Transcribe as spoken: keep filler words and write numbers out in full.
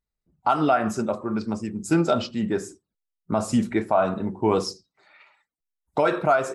Anleihen sind aufgrund des massiven Zinsanstieges massiv gefallen im Kurs. Goldpreis